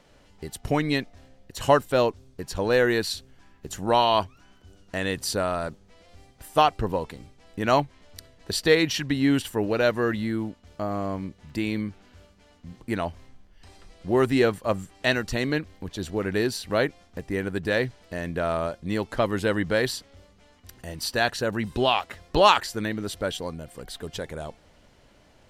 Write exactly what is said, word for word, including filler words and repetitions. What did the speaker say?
It's poignant, it's heartfelt, it's hilarious, it's raw, and it's uh, thought-provoking, you know? The stage should be used for whatever you um, deem, you know, worthy of, of entertainment, which is what it is, right, at the end of the day. And uh, Neil covers every base and stacks every block. Block's the name of the special on Netflix. Go check it out.